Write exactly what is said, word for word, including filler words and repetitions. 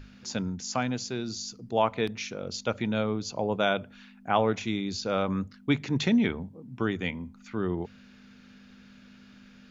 and sinuses, blockage, uh, stuffy nose, all of that, allergies. Um, we continue breathing through